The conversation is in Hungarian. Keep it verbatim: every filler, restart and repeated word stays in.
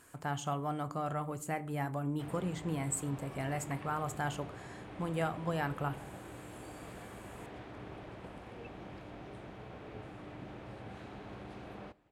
Hatással vannak arra, hogy Szerbiában mikor és milyen szinteken lesznek választások, mondja Bojan Kla.